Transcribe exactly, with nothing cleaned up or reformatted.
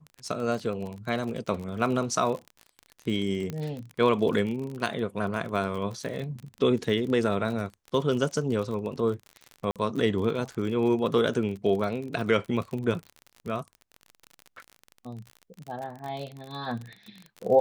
Sợ ra trường hai năm nữa, tổng là năm năm sau ấy, thì Ừm. câu lạc bộ đếm lại được làm lại và nó sẽ tôi thấy bây giờ đang là tốt hơn rất rất nhiều so với bọn tôi. Nó có đầy đủ các thứ như bọn tôi đã từng cố gắng đạt được nhưng mà không được. Đó. Ờ, cũng khá là hay ha. Ủa,